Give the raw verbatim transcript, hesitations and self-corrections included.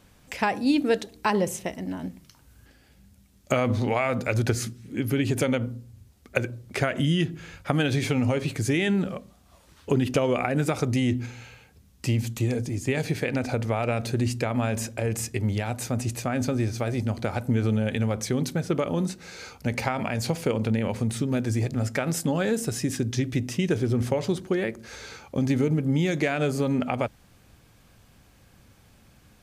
K I wird alles verändern. Äh, boah, also das würde ich jetzt an der... Also K I haben wir natürlich schon häufig gesehen. Und ich glaube, eine Sache, die, die, die, die sehr viel verändert hat, war natürlich damals, als im Jahr zweitausendzweiundzwanzig, das weiß ich noch, da hatten wir so eine Innovationsmesse bei uns. Und da kam ein Softwareunternehmen auf uns zu und meinte, sie hätten was ganz Neues, das hieße G P T, das wäre so ein Forschungsprojekt. Und sie würden mit mir gerne so ein Avatar